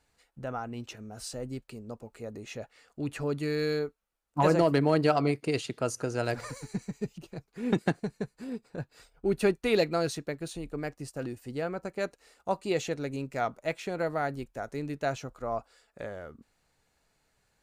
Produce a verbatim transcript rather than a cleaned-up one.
de már nincsen messze egyébként, napok kérdése. Úgyhogy... Ö, Ahogy ezek... Norbi mondja, ami késik, az közeleg. Igen. Úgyhogy tényleg nagyon szépen köszönjük a megtisztelő figyelmeteket. Aki esetleg inkább actionre vágyik, tehát indításokra,